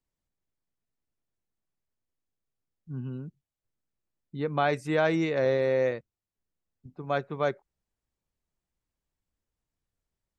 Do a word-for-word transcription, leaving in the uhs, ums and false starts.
Uhum. E, mas e aí, é, tu, mas tu vai.